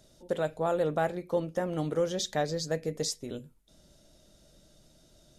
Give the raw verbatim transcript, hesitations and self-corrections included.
per la qual el barri compta amb nombroses cases d'aquest estil.